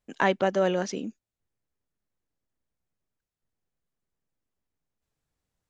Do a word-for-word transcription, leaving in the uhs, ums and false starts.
iPad o algo así.